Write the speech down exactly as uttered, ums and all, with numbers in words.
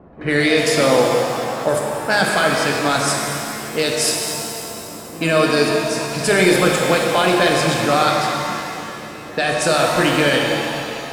period, so, or eh, five to six months, it's, you know, the, considering as much body fat as he's dropped, that's uh, pretty good.